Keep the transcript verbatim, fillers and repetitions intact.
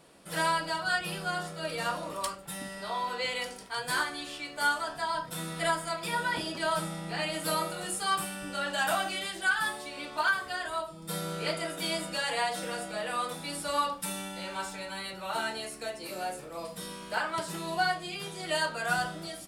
Проговорила, что я урод, но уверен, она не считала так. Трасса в небо идет, горизонт высок, вдоль дороги лежат черепа коров. Ветер здесь горяч, раскален песок, и машина едва не скатилась в ров. Тормошу водителя, брат, не